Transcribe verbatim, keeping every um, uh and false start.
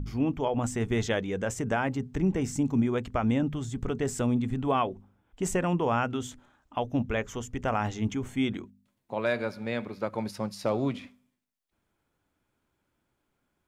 junto a uma cervejaria da cidade, trinta e cinco mil equipamentos de proteção individual, que serão doados ao Complexo Hospitalar Gentil Filho. Colegas membros da Comissão de Saúde,